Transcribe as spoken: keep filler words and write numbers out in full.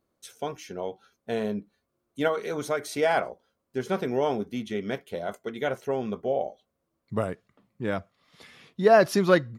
functional. And, you know, it was like Seattle. There's nothing wrong with D J Metcalf, but you got to throw him the ball. Right. Yeah. Yeah. It seems like